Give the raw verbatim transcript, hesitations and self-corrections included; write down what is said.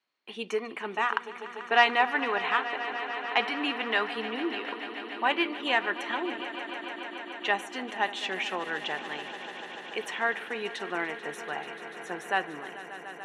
He didn't come back, but I never knew what happened. I didn't even know he knew you. Why didn't he ever tell me? Justin touched her shoulder gently. It's hard for you to learn it this way, so suddenly.